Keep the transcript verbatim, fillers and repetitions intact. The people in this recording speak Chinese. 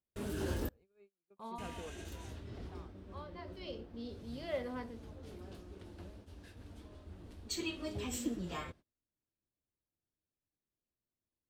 因为一个披萨对我来说太大了。哦，那对你一个人的话就。 출입문 닫습니다.